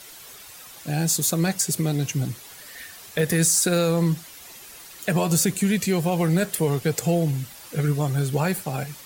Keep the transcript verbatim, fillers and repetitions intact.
Uh, so some access management. It is um, about the security of our network at home. Everyone has Wi-Fi.